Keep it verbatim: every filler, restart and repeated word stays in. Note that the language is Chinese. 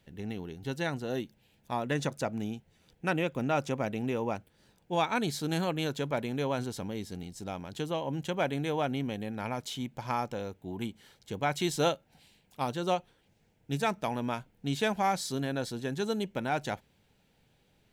零零五零，就这样子而已啊，连续十年，那你会滚到九百零六万。哇，啊，你十年后你有九百零六万是什么意思？你知道吗？就是说我们九百零六万，你每年拿到七趴的股利，九八七十二，啊，就是说你这样懂了吗？你先花十年的时间，就是你本来要缴